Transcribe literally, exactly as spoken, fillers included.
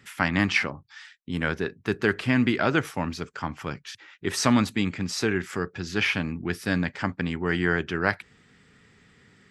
financial, you know, that, that there can be other forms of conflict. If someone's being considered for a position within a company where you're a director,